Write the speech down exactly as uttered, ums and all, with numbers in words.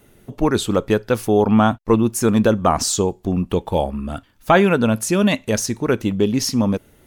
oppure sulla piattaforma produzioni dal basso punto com. Fai una donazione e assicurati il bellissimo